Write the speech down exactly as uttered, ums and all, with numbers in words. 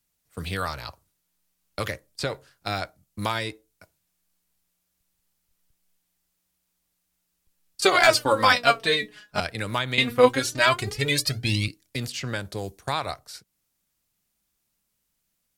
from here on out. Okay, so uh, my so as for my update, uh, you know, my main focus now continues to be instrumental products.